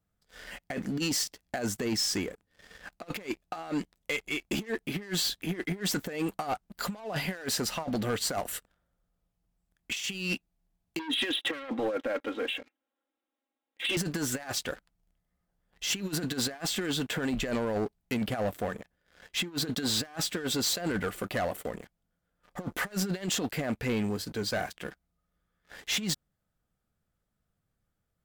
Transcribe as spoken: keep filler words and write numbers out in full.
at least as they see it. Okay, um, it, it, here, here's here, here's the thing. Uh, Kamala Harris has hobbled herself. She is just terrible at that position. She's a disaster. She was a disaster as Attorney General in California. She was a disaster as a senator for California. Her presidential campaign was a disaster. She's